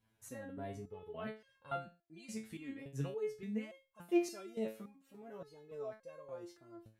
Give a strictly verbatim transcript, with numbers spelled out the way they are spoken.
sound amazing, by the way. Um, music for you, has it always been there? I think so, yeah. From from when I was younger, like Dad always kind of